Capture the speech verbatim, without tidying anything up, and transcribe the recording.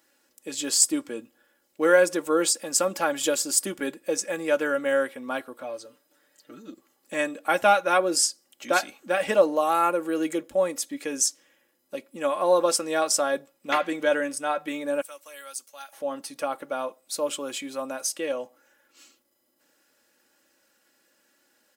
is just stupid. We're as diverse and sometimes just as stupid as any other American microcosm. Ooh. And I thought that was juicy. That, that hit a lot of really good points because, like, you know, all of us on the outside, not being veterans, not being an N F L player who has a platform to talk about social issues on that scale,